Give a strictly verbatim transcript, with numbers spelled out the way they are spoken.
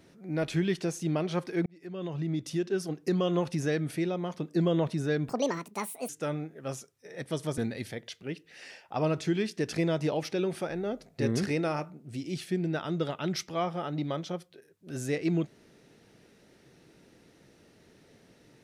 Natürlich, dass die Mannschaft irgendwie immer noch limitiert ist und immer noch dieselben Fehler macht und immer noch dieselben Probleme hat. Das ist dann was, etwas, was in Effekt spricht. Aber natürlich, der Trainer hat die Aufstellung verändert. Der mhm. Trainer hat, wie ich finde, eine andere Ansprache an die Mannschaft. Sehr emotional.